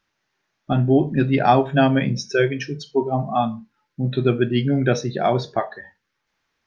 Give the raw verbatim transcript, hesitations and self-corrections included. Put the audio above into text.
Man bot mir die Aufnahme ins Zeugenschutzprogramm an, unter der Bedingung, dass ich auspacke.